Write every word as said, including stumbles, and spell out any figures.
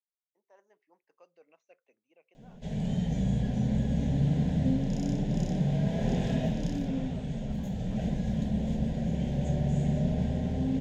أنت لازم في يوم تقدّر نَفْسك تقديرة كده عشان